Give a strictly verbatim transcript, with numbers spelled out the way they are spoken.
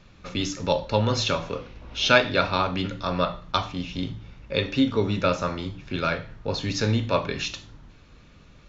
biographies about Thomas Shelford, Shaikh Yahya bin Ahmed Afifi, and P Govindasamy Pillai was recently published.